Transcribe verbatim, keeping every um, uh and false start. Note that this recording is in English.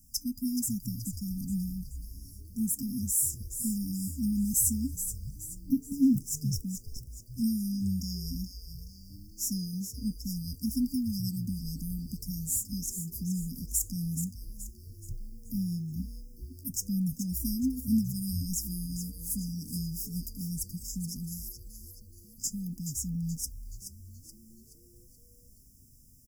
because I think that there are these days uh, in my seats. Excuse me. And uh, so, okay, I think they were a little bewildered because it was hard for me to explain, um, explain the whole thing. And the video is very full of like all these pictures of cherry blossoms